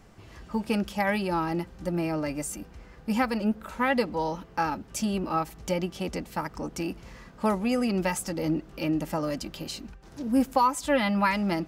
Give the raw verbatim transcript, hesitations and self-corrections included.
who can carry on the Mayo legacy. We have an incredible uh, team of dedicated faculty who are really invested in, in the fellow education. We foster an environment